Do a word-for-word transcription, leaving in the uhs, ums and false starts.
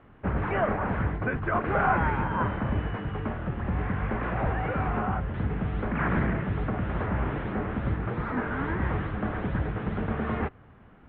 Sit your back!